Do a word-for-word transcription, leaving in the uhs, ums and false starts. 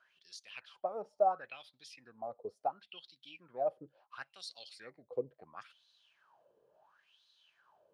ist. Der hat Spaß da, der darf ein bisschen den Markus Stunt durch die Gegend werfen, hat das auch sehr gekonnt gemacht.